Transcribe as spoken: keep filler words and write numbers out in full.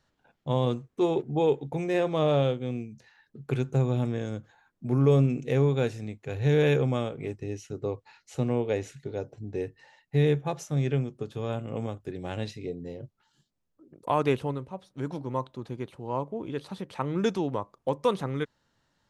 어, 또 뭐 국내 음악은 그렇다고 하면 물론 애호가시니까 해외 음악에 대해서도 선호가 있을 것 같은데 해외 팝송 이런 것도 좋아하는 음악들이 많으시겠네요. 아, 네, 저는 팝, 외국 음악도 되게 좋아하고, 이제 사실 장르도 막 어떤 장르